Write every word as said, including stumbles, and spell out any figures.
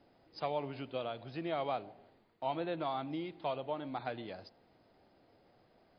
سوال وجود دارد. گزینه اول عامل ناامنی طالبان محلی است.